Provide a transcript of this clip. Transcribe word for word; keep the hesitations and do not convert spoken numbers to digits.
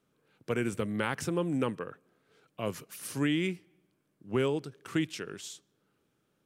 but it is the maximum number of free-willed creatures